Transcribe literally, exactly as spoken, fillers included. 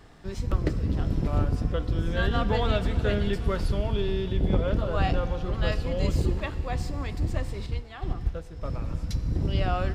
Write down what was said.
Mais c'est pas mon truc. Hein. Bah, c'est pas le truc. Non, non, bon, on a vu quand même les poissons, les, les murènes, on a, ouais, on a, on a vu des super poissons et tout, ça c'est génial. Ça c'est pas mal. Et, euh,